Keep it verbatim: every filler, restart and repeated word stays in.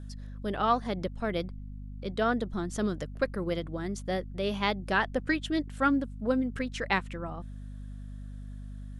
When all had departed, it dawned upon some of the quicker-witted ones that they had got the preachment from the woman preacher after all.